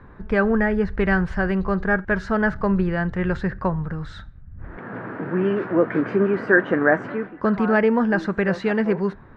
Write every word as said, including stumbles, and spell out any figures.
que aún hay esperanza de encontrar personas con vida entre los escombros. Continuaremos las operaciones de búsqueda